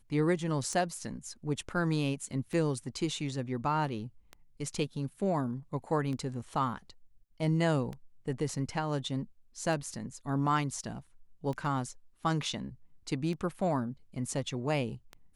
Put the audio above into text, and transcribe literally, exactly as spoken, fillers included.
The original substance, which permeates and fills the tissues of your body, is taking form according to the thought. And know that this intelligent substance or mind stuff will cause function to be performed in such a way